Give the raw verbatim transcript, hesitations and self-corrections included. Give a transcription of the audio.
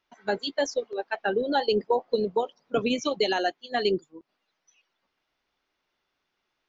Bazita sur la kataluna lingvo kun vortprovizo de la latina lingvo.